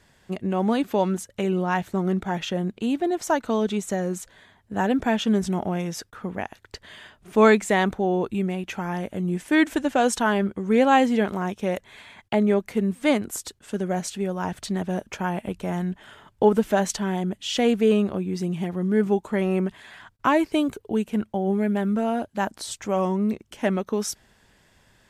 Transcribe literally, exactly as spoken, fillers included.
It normally forms a lifelong impression, even if psychology says that impression is not always correct. For example, you may try a new food for the first time, realize you don't like it, and you're convinced for the rest of your life to never try again. Or the first time shaving or using hair removal cream. I think we can all remember that strong chemical